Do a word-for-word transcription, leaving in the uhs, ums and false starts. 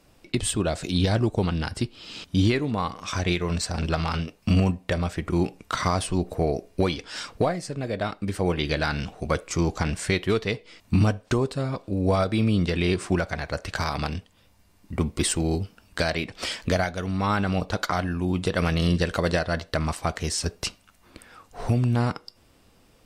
ibsuudhaaf yaaluu komannaati yeruma hariiroon isaan lamaan muddama fiduu kaasuu koo wayya waa'ee sirna gadaa bifa waliigalaan hubachuu kan feetu yoo ta'e maddoota waabii miinjalee fuula kanarratti kaa'aman dubbisuu gaariidha. Garaagarummaa namoota qaalluu jedhamanii jalqaba jaarraa digdammaffaa keessatti humna